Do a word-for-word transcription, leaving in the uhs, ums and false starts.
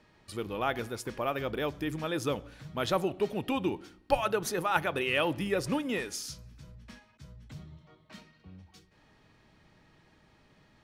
Os verdolagas dessa temporada, Gabriel teve uma lesão, mas já voltou com tudo. Pode observar Gabriel Dias Nunes.